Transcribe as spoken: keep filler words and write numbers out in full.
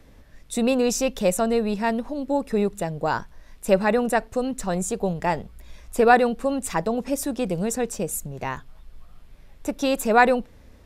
주민의식 개선을 위한 홍보 교육장과 재활용 작품 전시 공간, 재활용품 자동 회수기 등을 설치했습니다. 특히 재활용